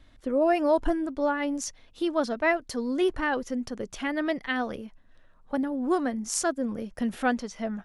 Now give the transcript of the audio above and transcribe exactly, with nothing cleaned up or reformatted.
Throwing open the blinds, he was about to leap out into the tenement alley when a woman suddenly confronted him.